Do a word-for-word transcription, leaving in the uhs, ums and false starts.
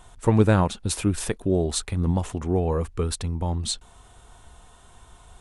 From without, as through thick walls, came the muffled roar of bursting bombs.